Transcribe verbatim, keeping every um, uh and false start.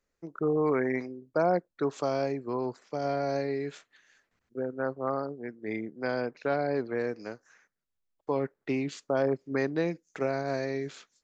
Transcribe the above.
Going back to five oh five when I'm on a midnight drive and a forty-five minute drive.